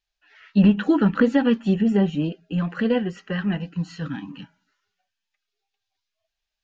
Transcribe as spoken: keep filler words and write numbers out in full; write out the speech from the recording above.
Il y trouve un préservatif usagé et en prélève le sperme avec une seringue.